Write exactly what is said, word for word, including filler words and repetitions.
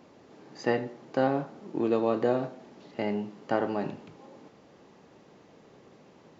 Santha Uyyalawada and Tharman